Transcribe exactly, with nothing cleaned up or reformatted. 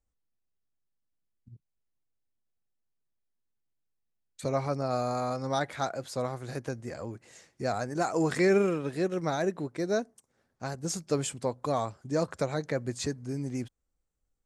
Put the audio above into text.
بصراحة انا انا معاك حق بصراحة في الحتة دي قوي. يعني لا، وغير غير معارك وكده، احداث انت مش متوقعة دي اكتر حاجة كانت بتشدني ليه.